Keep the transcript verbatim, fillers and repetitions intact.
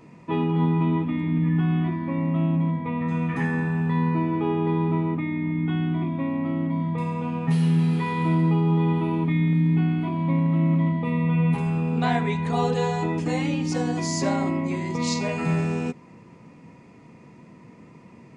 My recorder plays a song you say.